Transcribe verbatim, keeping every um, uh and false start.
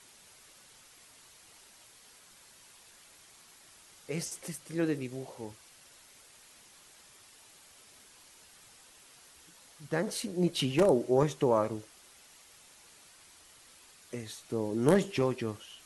Este estilo de dibujo. Danshi Nichijou o es Toaru. Esto no es JoJo's.